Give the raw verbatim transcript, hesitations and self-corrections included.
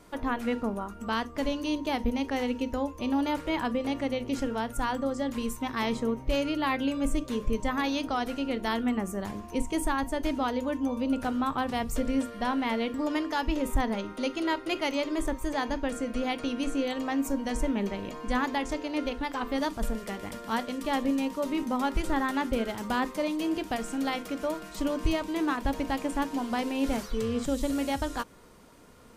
अट्ठानवे को हुआ। बात करेंगे इनके अभिनय करियर की तो इन्होंने अपने अभिनय करियर की शुरुआत साल दो हज़ार बीस में आए शो तेरी लाडली में से की थी, जहां ये गौरी के किरदार में नजर आई। इसके साथ साथ ये बॉलीवुड मूवी निकम्मा और web series the married women का भी हिस्सा रही, लेकिन अपने करियर में सबसे ज्यादा प्रसिद्धि है टीवी सीरियल मन सुंदर से मिल रही है, जहाँ दर्शक इन्हें देखना काफी ज्यादा पसंद कर रहे हैं और इनके अभिनय को भी बहुत ही सराहना दे रहे हैं। बात करेंगे इनके पर्सनल लाइफ की तो श्रुति अपने माता पिता के साथ मुंबई में ही रहती है। सोशल मीडिया पर